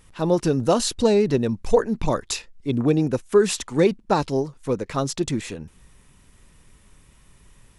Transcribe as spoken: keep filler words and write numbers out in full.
Hamilton thus played an important part in winning the first great battle for the Constitution.